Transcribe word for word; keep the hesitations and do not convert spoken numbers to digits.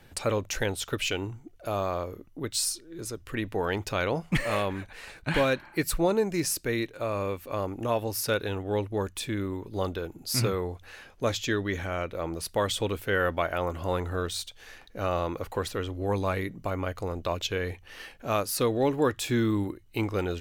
titled Transcription, uh, which is a pretty boring title. Um, but it's one in the spate of um, novels set in World War Two London. So mm-hmm. last year we had um, The Sparsfold Affair by Alan Hollinghurst. Um, of course, there's Warlight by Michael Ondaatje. Uh, so World War Two England is